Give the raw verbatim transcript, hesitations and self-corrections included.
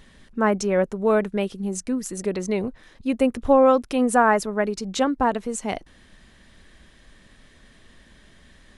My dear, at the word of making his goose as good as new, you'd think the poor old king's eyes were ready to jump out of his head.